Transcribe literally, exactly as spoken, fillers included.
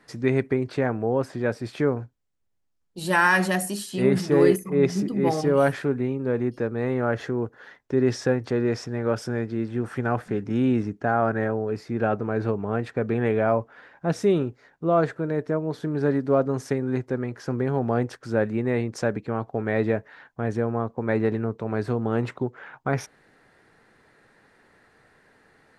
Se de repente é amor, você já assistiu? Já, já assisti os Esse, aí- dois, são esse, muito esse eu bons. acho lindo ali também, eu acho interessante ali esse negócio, né, de, de um final feliz e tal, né, o- esse lado mais romântico é bem legal. Assim, lógico, né, tem alguns filmes ali do Adam Sandler também que são bem românticos ali, né, a gente sabe que é uma comédia, mas é uma comédia ali no tom mais romântico, mas